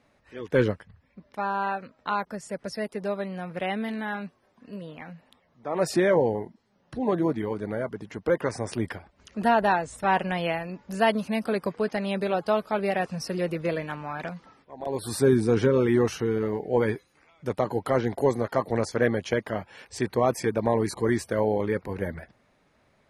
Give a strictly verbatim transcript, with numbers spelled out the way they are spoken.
Je li težak? Pa, ako se posveti dovoljno vremena, nije. Danas je, evo, puno ljudi ovdje na Jabetiću, prekrasna slika. Da, da, stvarno je. Zadnjih nekoliko puta nije bilo toliko, ali vjerojatno su ljudi bili na moru. A malo su se zaželjeli još ove, da tako kažem, ko zna kako nas vreme čeka, situacije da malo iskoriste ovo lijepo vrijeme.